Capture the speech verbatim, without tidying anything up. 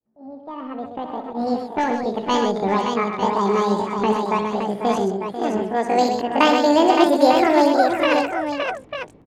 He's going to have his process. He staunchly defended the red card, but they made a post-Brexit decision. Today, the economy, the economy.